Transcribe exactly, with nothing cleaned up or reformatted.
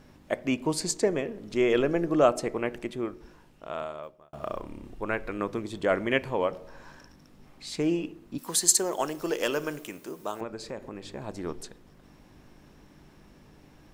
একটা ইকোসিস্টেমের যে এলিমেন্টগুলো আছে কোনো একটা কিছুর কোনো একটা নতুন কিছু জার্মিনেট হওয়ার, সেই ইকোসিস্টেমের অনেকগুলো এলিমেন্ট কিন্তু বাংলাদেশে এখন এসে হাজির হচ্ছে।